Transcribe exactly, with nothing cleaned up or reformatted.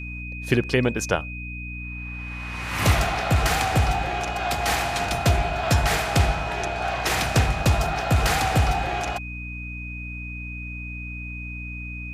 Philipp Clement ist da.